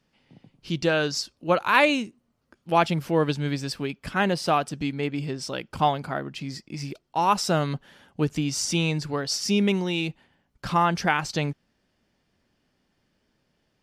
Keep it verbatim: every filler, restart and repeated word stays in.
he does what I, watching four of his movies this week, kind of saw it to be maybe his like calling card, which he's, he's awesome with these scenes where seemingly contrasting